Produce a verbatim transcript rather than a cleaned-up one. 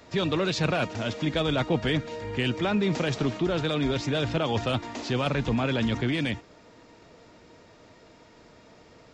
Dolores Serrat ha explicado en la COPE que el plan de infraestructuras de la Universidad de Zaragoza se va a retomar el año que viene.